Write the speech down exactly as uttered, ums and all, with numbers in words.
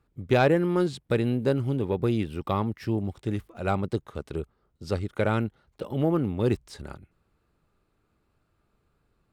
بیٛارٮ۪ن منٛز پرندن ہُنٛد وبٲیی زُکام چھُ مُختٔلِف علاماتہٕ خٲطرٕ ظٲہِر کران تہٕ عموٗمَن مٲرِتھ ژھنان۔